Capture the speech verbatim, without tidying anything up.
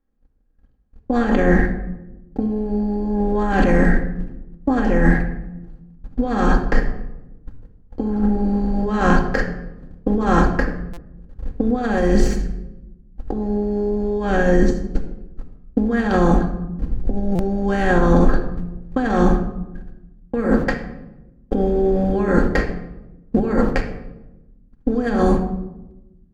water, water, water, walk, walk, walk, was, was, well, well, well, work, work, work, will,